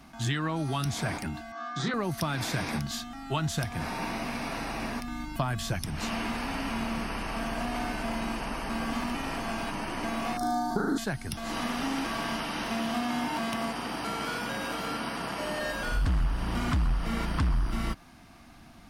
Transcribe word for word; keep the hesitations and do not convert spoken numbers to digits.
Zero one second. Zero five seconds. One second. Five seconds. Seconds.